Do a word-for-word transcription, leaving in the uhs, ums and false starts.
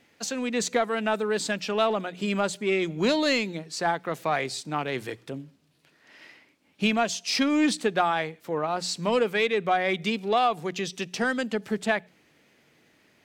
And we discover another essential element. He must be a willing sacrifice, not a victim. He must choose to die for us, motivated by a deep love which is determined to protect